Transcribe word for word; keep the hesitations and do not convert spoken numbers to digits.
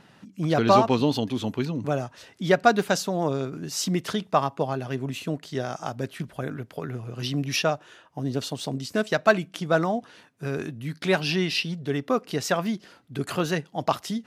Il n'y a Parce que pas, les opposants sont tous en prison. Voilà. Il n'y a pas de façon euh, symétrique par rapport à la révolution qui a abattu le, le, le régime du Shah en dix-neuf cent soixante-dix-neuf. Il n'y a pas l'équivalent euh, du clergé chiite de l'époque qui a servi de creuset en partie